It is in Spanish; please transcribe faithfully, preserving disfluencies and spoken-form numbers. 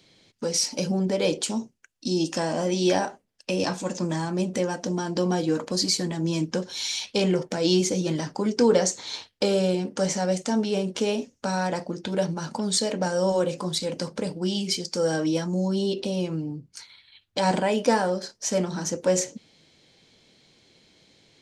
Pues es un derecho y cada día eh, afortunadamente va tomando mayor posicionamiento en los países y en las culturas. Eh, pues sabes también que para culturas más conservadores, con ciertos prejuicios todavía muy em, arraigados, se nos hace pues